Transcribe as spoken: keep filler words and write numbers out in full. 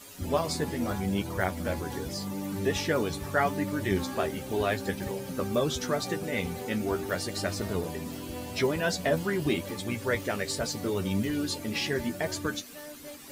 While sipping on unique craft beverages, this show is proudly produced by Equalize Digital, the most trusted name in WordPress accessibility. Join us every week as we break down accessibility news and share the experts